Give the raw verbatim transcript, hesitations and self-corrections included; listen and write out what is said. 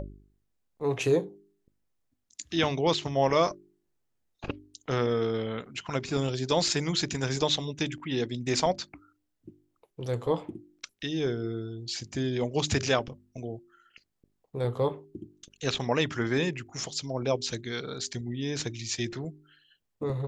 Ok. Et en gros, à ce moment-là, euh, du coup, on habitait dans une résidence. Et nous, c'était une résidence en montée. Du coup, il y avait une descente. D'accord. Et euh, c'était, en gros, c'était de l'herbe, en gros. D'accord. Et à ce moment-là, il pleuvait. Du coup, forcément, l'herbe, ça, gue- c'était mouillé, ça glissait et tout. Mhm.